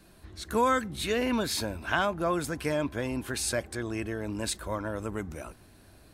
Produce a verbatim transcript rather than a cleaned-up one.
Skorg Jameson, how goes the campaign for sector leader in this corner of the rebellion?